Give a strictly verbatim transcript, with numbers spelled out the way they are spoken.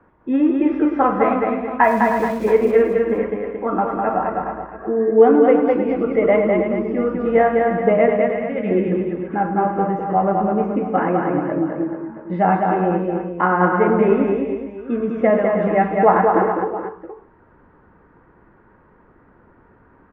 E isso só vem a enriquecer e enriquecer o nosso trabalho. O ano letivo terá início dia dez de fevereiro, nas nossas escolas municipais ainda, já que as E M E I iniciarão dia quatro